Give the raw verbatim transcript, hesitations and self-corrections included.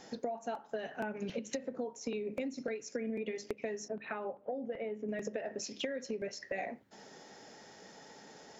brought up that um, it's difficult to integrate screen readers because of how old it is, and there's a bit of a security risk there.